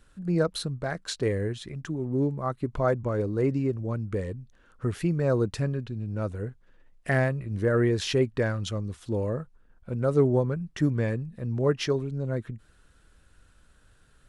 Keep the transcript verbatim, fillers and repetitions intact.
me up some back stairs into a room occupied by a lady in one bed, her female attendant in another, and, in various shakedowns on the floor, another woman, two men, and more children than I could